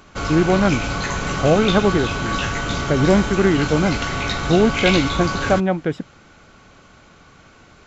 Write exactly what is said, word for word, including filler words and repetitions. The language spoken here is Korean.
일본은 거의 회복이 됐습니다. 그러니까 이런 식으로 일본은 좋을 때는 이천십삼 년부터